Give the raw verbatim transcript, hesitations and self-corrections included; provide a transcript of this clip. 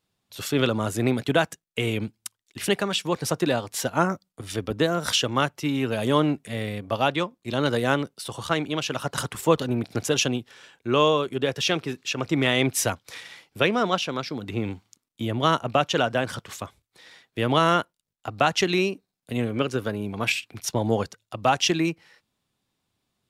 לצופים ולמאזינים, את יודעת, לפני כמה שבועות נסעתי להרצאה, ובדרך שמעתי ראיון ברדיו, אילנה דיין שוחחה עם אמא של אחת החטופות, אני מתנצל שאני לא יודע את השם, כי שמעתי מהאמצע. והאמא אמרה שם משהו מדהים, היא אמרה, הבת שלה עדיין חטופה. והיא אמרה, הבת שלי, אני אומר את זה ואני ממש מצמרמורת, הבת שלי